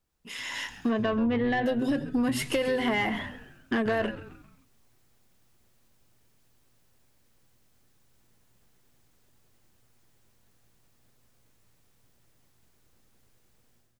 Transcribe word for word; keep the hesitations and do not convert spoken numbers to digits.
मतलब मतलब मिलना तो बहुत मुश्किल है। अगर हाँ।